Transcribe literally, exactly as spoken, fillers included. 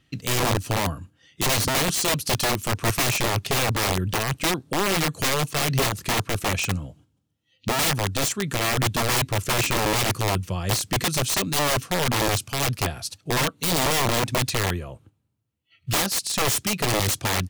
and farm. It is no substitute for professional care by your doctor or your qualified healthcare professional. Never disregard or delay professional medical advice because of something you've heard on this podcast or in irrelevant material. Guests who speak on this podcast